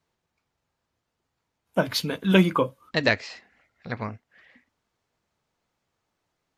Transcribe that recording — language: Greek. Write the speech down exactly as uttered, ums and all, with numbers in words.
Εντάξει, ναι, λογικό. Εντάξει, λοιπόν.